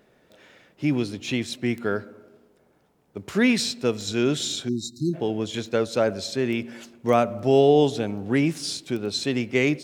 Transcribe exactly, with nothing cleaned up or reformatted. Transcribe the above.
He was the chief speaker. The priest of Zeus, whose temple was just outside the city, brought bulls and wreaths to the city gates